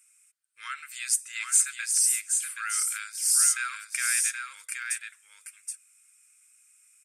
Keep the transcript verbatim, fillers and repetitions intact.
One views the exhibits through a self-guided walking tour.